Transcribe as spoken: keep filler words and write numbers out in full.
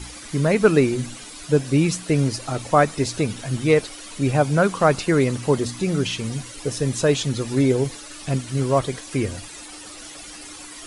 You may believe that these things are quite distinct, and yet we have no criterion for distinguishing the sensations of real and neurotic fear.